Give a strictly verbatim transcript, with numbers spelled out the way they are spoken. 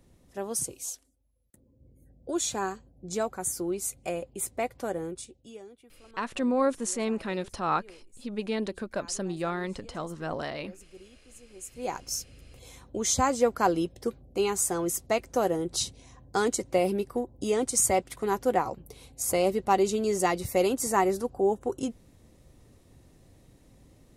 para vocês. O chá de alcaçuz é expectorante e anti-inflamatório. After more of the same kind of talk, he began to cook up some yarn to tell the valet. O chá de eucalipto tem ação expectorante, antitérmico e antisséptico natural. Serve para higienizar diferentes áreas do corpo e